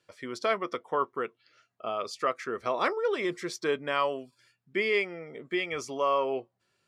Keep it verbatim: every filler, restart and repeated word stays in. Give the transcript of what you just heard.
He was talking about the corporate uh, structure of hell. I'm really interested now, being being as low